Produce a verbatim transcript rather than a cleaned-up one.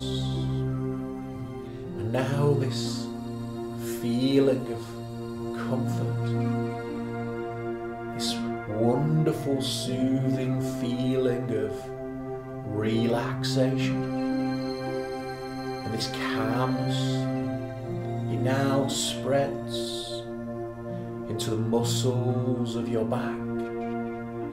And now this feeling of comfort, this wonderful soothing feeling of relaxation and this calmness, it now spreads into the muscles of your back,